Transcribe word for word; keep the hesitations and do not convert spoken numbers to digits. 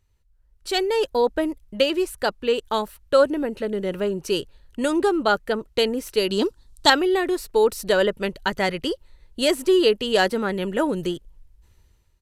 Chennai open, Davis cup play of టోర్నమెంట్లను నిర్వహించే Nungambakkam tennis stadium Tamil Nadu sports development authority, S D A T యాజమాన్యంలో ఉంది.